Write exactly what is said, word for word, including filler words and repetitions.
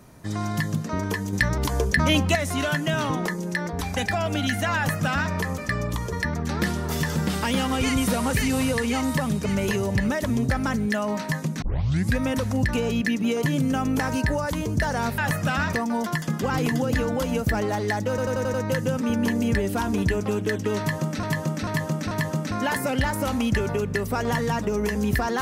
In case you don't know, they call me Disaster. I young in this song, see you young punk, may you, madam, come on, no. If you made a bouquet, be a din number, equaling Tarafasta. Congo, why you were you, where you fall, la do do do do, me, me, me, refami, do do do do. Lasso, lasso, me, do do do, fa la la, do re mi, fa la.